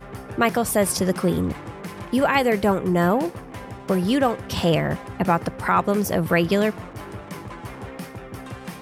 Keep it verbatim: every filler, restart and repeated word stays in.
Michael says to the Queen, "You either don't know or you don't care about the problems of regular